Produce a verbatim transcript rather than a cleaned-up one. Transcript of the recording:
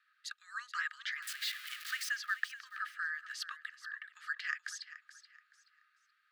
Oral Bible translation in places where people prefer the spoken word over text.